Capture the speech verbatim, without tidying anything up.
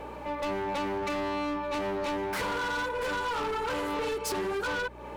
Come go with me to the